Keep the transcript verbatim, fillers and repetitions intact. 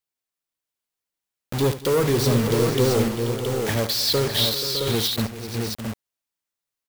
The authorities in Bordeaux have searched his